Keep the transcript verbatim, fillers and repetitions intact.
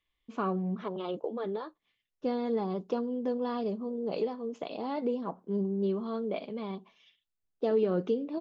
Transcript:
phòng hàng ngày của mình á, cho nên là trong tương lai thì Hương nghĩ là Hương sẽ đi học ừ, nhiều hơn để mà trau dồi kiến thức